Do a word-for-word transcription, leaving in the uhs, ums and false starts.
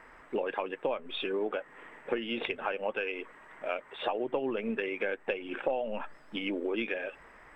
來頭亦都係唔少嘅。佢以前係我哋誒首都領地嘅地方議會嘅